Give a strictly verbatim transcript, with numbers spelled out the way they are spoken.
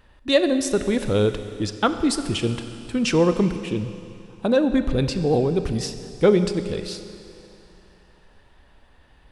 The evidence that we've heard is amply sufficient to ensure a conviction, and there will be plenty more when the police go into the case.